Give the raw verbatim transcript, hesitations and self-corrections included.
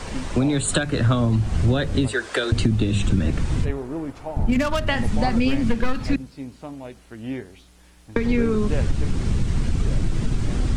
When you're stuck at home, what is your go-to dish to make? They were really tall. You know what that that means? The go-to. I hadn't seen sunlight for years. But you.